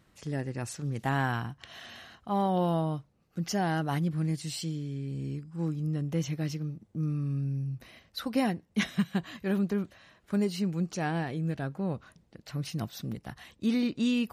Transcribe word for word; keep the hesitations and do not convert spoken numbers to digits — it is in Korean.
들려드렸습니다. 어, 문자 많이 보내주시고 있는데 제가 지금 음, 소개한 여러분들 보내주신 문자 읽느라고 정신없습니다. 일이공삼